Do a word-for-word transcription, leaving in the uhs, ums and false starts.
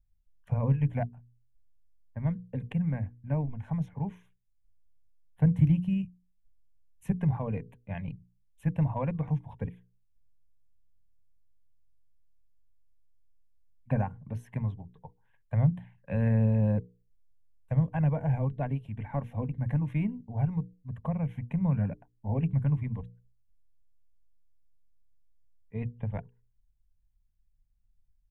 فهقول لك لا. تمام. الكلمه لو من خمس حروف فانت ليكي ست محاولات، يعني ست محاولات بحروف مختلفه. جدع، بس كده مظبوط اه. تمام. آه، تمام. انا بقى هرد عليكي بالحرف، هقول لك مكانه فين وهل مت- متكرر في الكلمه ولا لا، وهقول لك مكانه فين برضه. اتفقنا.